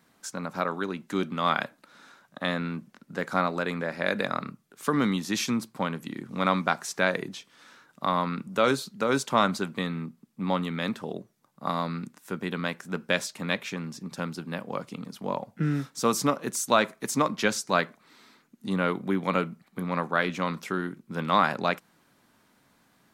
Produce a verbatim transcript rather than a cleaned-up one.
and have had a really good night, and they're kind of letting their hair down. From a musician's point of view, when I'm backstage, um, those those times have been monumental um, for me to make the best connections in terms of networking as well. Mm. So it's not it's like it's not just like, you know, we want to we want to rage on through the night. Like,